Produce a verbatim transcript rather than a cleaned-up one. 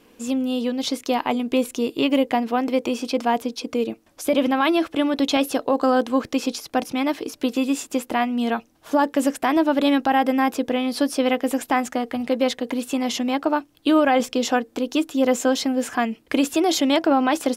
Зимние юношеские Олимпийские игры Канвон две тысячи двадцать четыре. В соревнованиях примут участие около двух тысяч спортсменов из пятидесяти стран мира. Флаг Казахстана во время парада наций пронесут североказахстанская конькобежка Кристина Шумекова и уральский шорт-трекист Ерасыл Шингисхан. Кристина Шумекова – мастер